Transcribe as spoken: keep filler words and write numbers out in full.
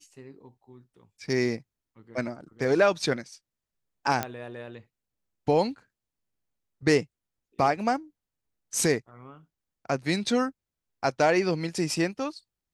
Ser oculto. Sí. Ok, Bueno, ok. te doy las opciones. A. Dale, dale, dale. Pong. B. Sí. Pac-Man. C. Pac-Man. Adventure. Atari dos mil seiscientos.